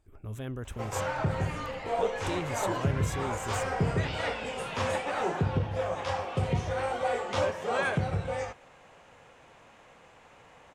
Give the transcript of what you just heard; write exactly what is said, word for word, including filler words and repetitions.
November twenty-second. What date is Survivor Series this year?